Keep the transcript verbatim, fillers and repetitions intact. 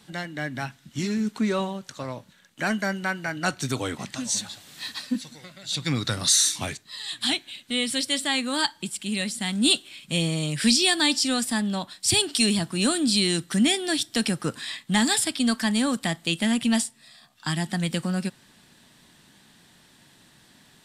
だんだんだん行くよところだんだんだんだんなっていうところが良かったんですよ。そこ一生懸命歌います。はい。はい。えー、そして最後は五木ひろしさんに、えー、藤山一郎さんのせんきゅうひゃくよんじゅうきゅうねんのヒット曲長崎の鐘を歌っていただきます。改めてこの曲。